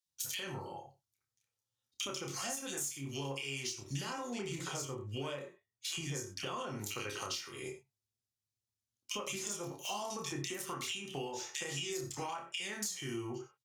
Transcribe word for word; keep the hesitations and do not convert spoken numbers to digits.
ephemeral. But the presidency will age not only because of what he has done for the country, but because of all of the different people that he has brought into